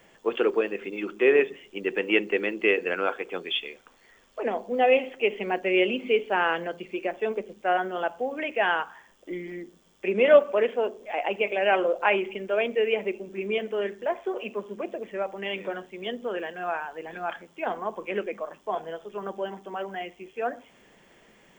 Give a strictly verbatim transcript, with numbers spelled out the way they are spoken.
¿O esto lo pueden definir ustedes independientemente de la nueva gestión que llega? Bueno, una vez que se materialice esa notificación que se está dando en la pública, primero, por eso hay que aclararlo, hay ciento veinte días de cumplimiento del plazo y por supuesto que se va a poner en conocimiento de la nueva, de la nueva gestión, ¿no? Porque es lo que corresponde. Nosotros no podemos tomar una decisión